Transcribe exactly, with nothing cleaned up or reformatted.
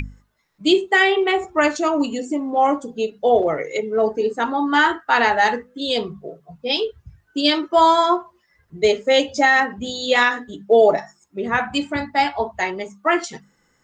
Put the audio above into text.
This time expression we using more to give over. Lo utilizamos más para dar tiempo, ¿ok? Tiempo de fecha, días y horas. We have different type of time expression.